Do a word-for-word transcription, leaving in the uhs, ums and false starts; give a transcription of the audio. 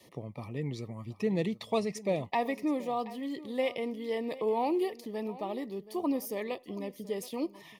Pour en parler, nous avons invité, Nali, trois experts. Avec nous aujourd'hui, Lê Nguyen Oanh, qui va nous parler de Tournesol, une application